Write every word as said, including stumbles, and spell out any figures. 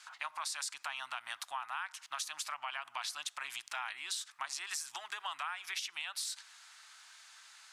É um processo que está em andamento com a ANAC, nós temos trabalhado bastante para evitar isso, mas eles vão demandar investimentos.